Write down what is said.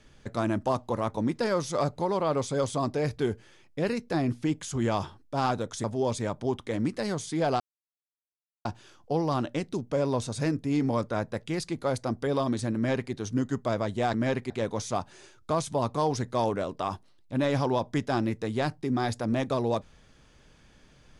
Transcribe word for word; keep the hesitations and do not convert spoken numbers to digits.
pakkorako. Mitä jos Coloradossa, jossa on tehty erittäin fiksuja päätöksiä vuosia putkeen, mitä jos siellä ollaan etupellossa sen tiimoilta, että keskikaistan pelaamisen merkitys nykypäivän jäämerkkikekossa kasvaa kausikaudelta, ja ne ei halua pitää niiden jättimäistä megaluokkaa